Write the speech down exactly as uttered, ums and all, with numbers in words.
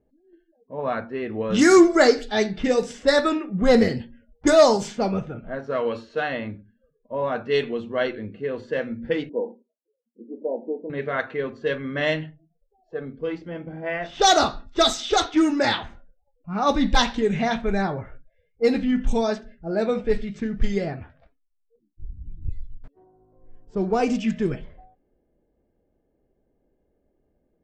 All I did was... You raped and killed seven women. Girls, some of them. As I was saying, all I did was rape and kill seven people. Is it that different if I killed seven men? Seven policemen, perhaps? Shut up! Just shut your mouth! I'll be back in half an hour. Interview paused eleven fifty-two p m So why did you do it?